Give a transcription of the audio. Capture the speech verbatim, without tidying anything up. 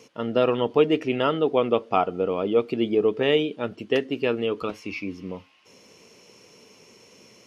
Andarono poi declinando quando apparvero, agli occhi degli europei, antitetiche al neoclassicismo.